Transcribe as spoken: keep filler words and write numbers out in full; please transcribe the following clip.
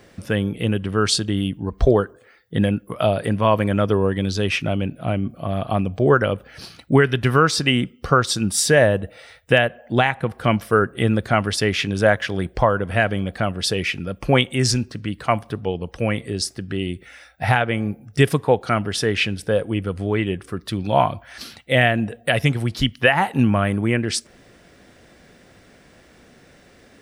thing in a diversity report in an, uh, involving another organization I'm in, I'm uh, on the board of, where the diversity person said that lack of comfort in the conversation is actually part of having the conversation. The point isn't to be comfortable. The point is to be having difficult conversations that we've avoided for too long. And I think if we keep that in mind, we understand